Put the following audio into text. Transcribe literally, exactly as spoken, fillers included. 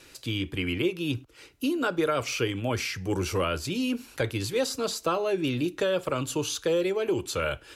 и привилегий и набиравшей мощь буржуазии, как известно, стала Великая Французская революция,